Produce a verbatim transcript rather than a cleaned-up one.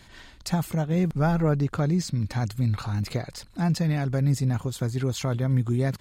تفرقه و رادیکالیسم تدوین خواهند کرد. انتونی البنیزی نخست وزیر استرالیا میگوید